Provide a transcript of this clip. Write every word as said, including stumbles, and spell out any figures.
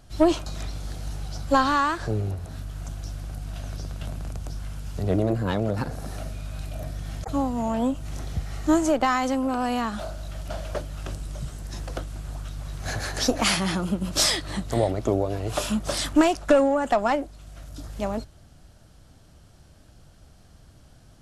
อุ้ยเหรอคะอืมเดี๋ยวนี้มันหายหมดละโอ้ยน่าเสียดายจังเลยอ่ะพี่อามต้องบอกไม่กลัวไงไม่กลัวแต่ว่าอย่างมัน